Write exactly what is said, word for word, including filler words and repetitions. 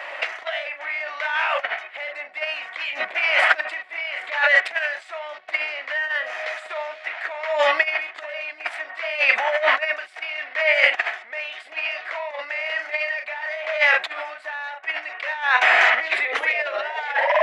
Play real loud, and them days getting pissed, touching fist, gotta turn something on, something cool, maybe play me some Dave, old Emerson, man, makes me a call, man, man, I gotta have tunes up in the car, music real loud.